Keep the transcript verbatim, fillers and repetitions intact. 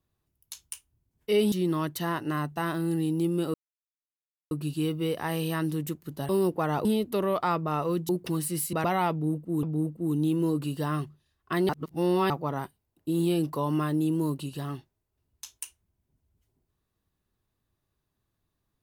Ehi ojii na ọcha na-ata nri n'ime ogige ebe ahịhịa ndụ jupụtara. O nwekwara ihe tụrụ agba ojii ukwu osisi gbara agba ukwuu n'ime ogige ahụ. Anya nwa ya gakwara ihe nke ọma n'ime ogige ahụ.